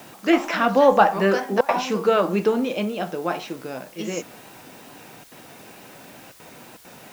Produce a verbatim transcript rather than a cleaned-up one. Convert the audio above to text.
That's carbo, but the white sugar we don't need any of the white sugar, is it?